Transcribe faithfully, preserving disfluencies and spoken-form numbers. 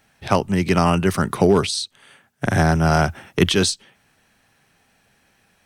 helped me get on a different course. And uh, it just,